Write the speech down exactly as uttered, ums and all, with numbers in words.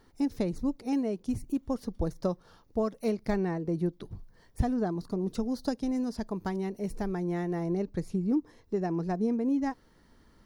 en Facebook, en X y por supuesto por el canal de YouTube. Saludamos con mucho gusto a quienes nos acompañan esta mañana en el Presidium. Le damos la bienvenida